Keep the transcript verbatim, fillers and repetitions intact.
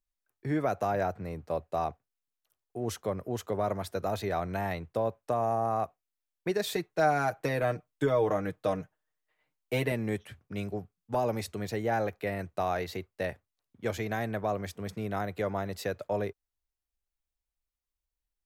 hyvät ajat, niin tota, uskon, uskon varmasti, että asia on näin. Tota, mites sitten teidän työura nyt on edennyt niin kuin valmistumisen jälkeen tai sitten jo siinä ennen valmistumista, niin ainakin jo mainitsin, että oli